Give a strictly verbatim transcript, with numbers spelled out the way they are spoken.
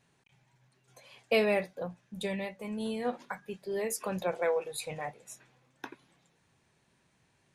Heberto, yo no he tenido actitudes contrarrevolucionarias.